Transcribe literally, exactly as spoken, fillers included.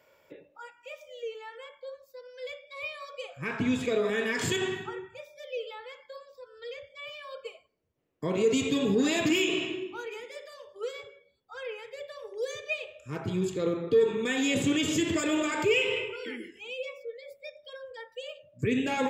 और इस लीला में तुम सम्मिलित नहीं होगे। हाथ यूज करो एंड एक्शन। और इस लीला में तुम सम्मिलित नहीं होगे। और यदि तुम हुए भी, और यदि तुम हुए और यदि तुम हुए भी, हाथ यूज करो, तो मैं ये सुनिश्चित करूंगा कि मैं ये सुनिश्चित करूंगा कि वृंदावन